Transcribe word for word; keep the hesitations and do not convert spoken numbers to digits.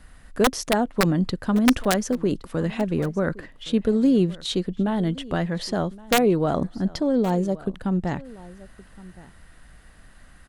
Good stout woman to come in twice a week for the heavier work. She believed she could manage by herself very well until Eliza could come back.